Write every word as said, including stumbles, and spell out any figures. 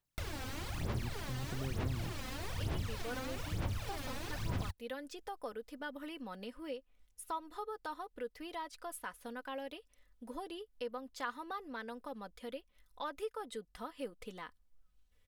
ଏହି ବିବରଣୀଟି ଉକ୍ତ ସଂଖ୍ୟାକୁ ଅତିରଞ୍ଜିତ କରୁଥିବା ଭଳି ମନେହୁଏ। ସମ୍ଭବତଃ ପୃଥ୍ୱୀରାଜଙ୍କ ଶାସନ କାଳରେ ଘୋରୀ ଏବଂ ଚାହମାନମାନଙ୍କ ମଧ୍ୟରେ ଅଧିକ ଯୁଦ୍ଧ ହେଉଥିଲା ।